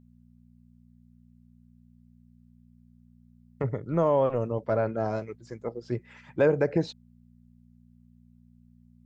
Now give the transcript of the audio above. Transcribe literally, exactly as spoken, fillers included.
No, no, no, para nada, no te sientas así. La verdad que